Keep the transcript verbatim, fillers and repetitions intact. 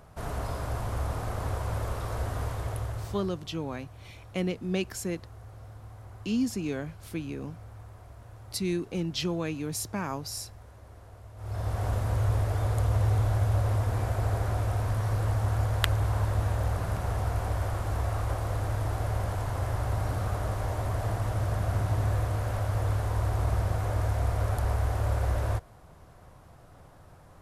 full of joy, and it makes it easier for you to enjoy your spouse